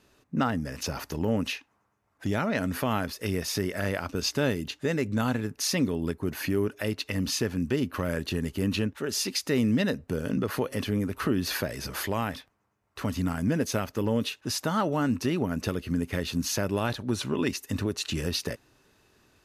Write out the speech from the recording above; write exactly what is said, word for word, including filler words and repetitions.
nine minutes after launch. The Ariane five's E S C A upper stage then ignited its single liquid-fueled H M seven B cryogenic engine for a sixteen minute burn before entering the cruise phase of flight. twenty-nine minutes after launch, the Star one D one telecommunications satellite was released into its geostation.